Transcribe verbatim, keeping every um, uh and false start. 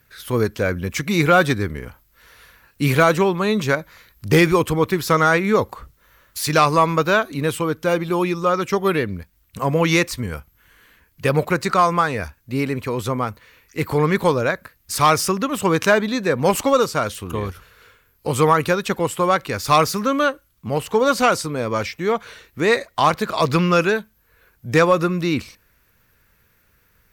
Sovyetler Birliği. Çünkü ihraç edemiyor. İhracı olmayınca dev bir otomotiv sanayi yok. Silahlanmada yine Sovyetler Birliği o yıllarda çok önemli. Ama o yetmiyor. Demokratik Almanya diyelim ki o zaman ekonomik olarak sarsıldı mı Sovyetler Birliği de Moskova'da sarsılıyor. Doğru. O zamanki adı Çekoslovakya. Sarsıldı mı Moskova'da sarsılmaya başlıyor ve artık adımları dev adım değil.